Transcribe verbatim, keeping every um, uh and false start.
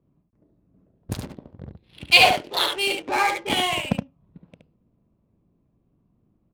It's Fluffy's birthday!